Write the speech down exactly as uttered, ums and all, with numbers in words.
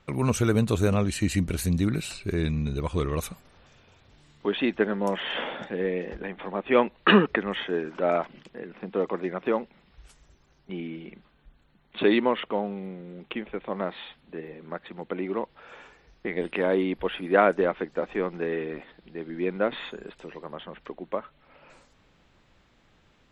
¿Algunos elementos de análisis imprescindibles en, debajo del brazo? Pues sí, tenemos eh, la información que nos eh, da el Centro de Coordinación y seguimos con quince zonas de máximo peligro en el que hay posibilidad de afectación de, de viviendas. Esto es lo que más nos preocupa.